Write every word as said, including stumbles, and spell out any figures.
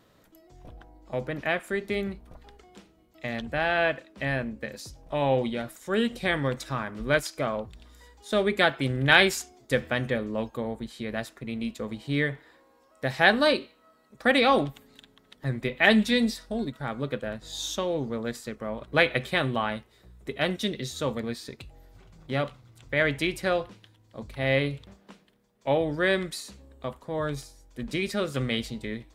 Open everything. And that and this. Oh yeah, free camera time. Let's go. So we got the nice Defender logo over here. That's pretty neat over here. The headlight, pretty old. And the engines, holy crap, look at that. So realistic, bro. Like, I can't lie. The engine is so realistic. Yep, very detailed. Okay. Old rims, of course. The detail is amazing, dude.